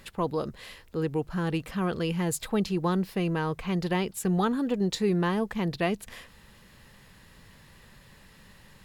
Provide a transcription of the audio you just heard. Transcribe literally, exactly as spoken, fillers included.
problem. The Liberal Party currently has twenty-one female candidates and one hundred two male candidates.